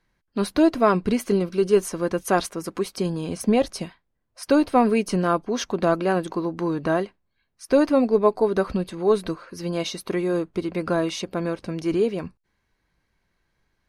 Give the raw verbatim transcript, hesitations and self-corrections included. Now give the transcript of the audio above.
Но стоит вам пристально вглядеться в это царство запустения и смерти, стоит вам выйти на опушку да оглянуть голубую даль, стоит вам глубоко вдохнуть воздух, звенящий струей, перебегающий по мертвым деревьям,